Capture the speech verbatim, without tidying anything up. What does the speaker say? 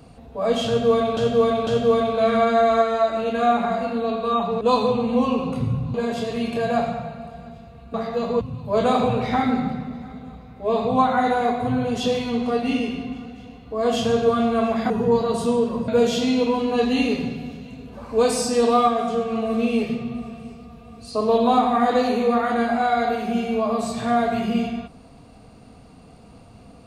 وأشهد أن لا إله إلا الله له الملك لا شريك له وحده وله الحمد وهو على كل شيء قدير وأشهد أن محمدا ورسوله بشير نذير والسراج المنير صلى الله عليه وعلى آله وأصحابه